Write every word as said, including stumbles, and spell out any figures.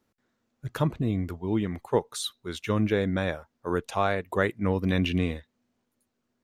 Accompanying the William Crooks was John J. Mayer, a retired Great Northern engineer.